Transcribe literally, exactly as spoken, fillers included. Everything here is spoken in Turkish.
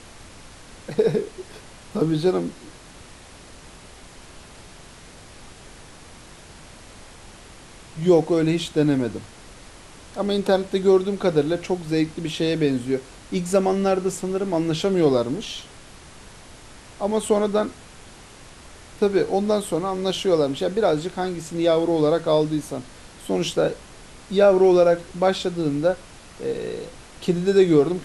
Tabii canım. Yok, öyle hiç denemedim. Ama internette gördüğüm kadarıyla çok zevkli bir şeye benziyor. İlk zamanlarda sanırım anlaşamıyorlarmış. Ama sonradan, tabii ondan sonra anlaşıyorlarmış. Ya birazcık hangisini yavru olarak aldıysan. Sonuçta yavru olarak başladığında e, kedide de gördüm.